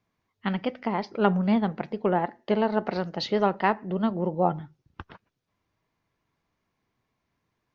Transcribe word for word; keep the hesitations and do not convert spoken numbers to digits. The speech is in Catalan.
En aquest cas, la moneda en particular té la representació del cap d'una gorgona.